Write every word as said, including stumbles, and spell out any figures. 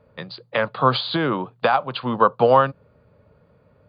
and pursue that which we were born